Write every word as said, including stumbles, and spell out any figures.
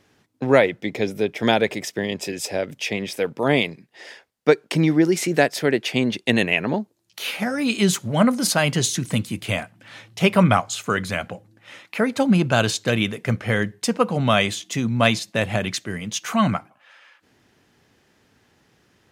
Right, because the traumatic experiences have changed their brain. But can you really see that sort of change in an animal? Carrie is one of the scientists who think you can. Take a mouse, for example. Carrie told me about a study that compared typical mice to mice that had experienced trauma.